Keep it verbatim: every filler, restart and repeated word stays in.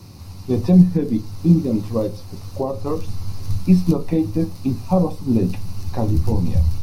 The Teme-Heavy Indian Tribes Headquarters is located in Harrah's Lake, California.